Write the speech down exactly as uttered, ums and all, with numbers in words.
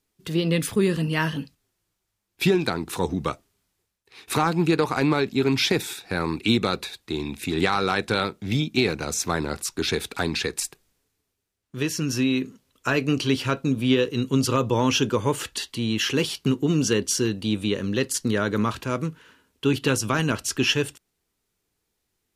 Wie in den früheren Jahren. Vielen Dank, Frau Huber. Fragen wir doch einmal Ihren Chef, Herrn Ebert, den Filialleiter, wie er das Weihnachtsgeschäft einschätzt. Wissen Sie, eigentlich hatten wir in unserer Branche gehofft, die schlechten Umsätze, die wir im letzten Jahr gemacht haben, durch das Weihnachtsgeschäft